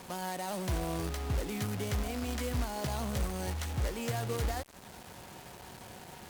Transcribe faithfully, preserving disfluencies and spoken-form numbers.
But I don't know, tell you they make me them around. Tell you I go that